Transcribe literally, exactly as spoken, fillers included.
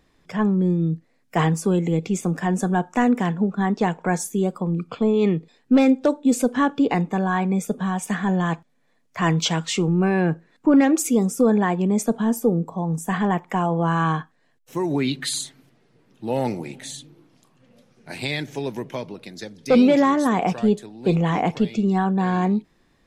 ครั้งหนึ่งการช่วยเหลือที่สำคัญสำหรับต้านการหุกรานจากรัสเซียของยูเครนแม้นตกอยู่สภาพที่อันตรายในสภาสหรัฐท่านชักชูเมอร์ผู้นำเสียงส่วนหลายอยู่ในสภาสูงของสหรัฐกล่าวว่า For weeks, long weeks, a handful of Republicans have เป็นเวลาหลายอาทิตย์เป็นหลายอาทิตย์ที่ยาวนาน